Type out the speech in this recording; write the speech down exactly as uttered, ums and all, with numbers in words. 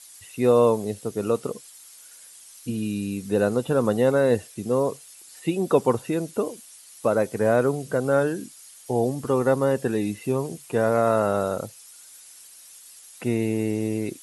y esto que el otro, y de la noche a la mañana destinó cinco por ciento para crear un canal o un programa de televisión que haga que,